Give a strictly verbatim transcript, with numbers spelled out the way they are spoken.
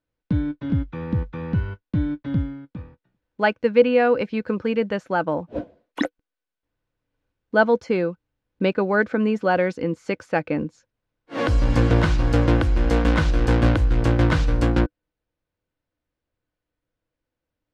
Like the video if you completed this level. Level two. Make a word from these letters in six seconds.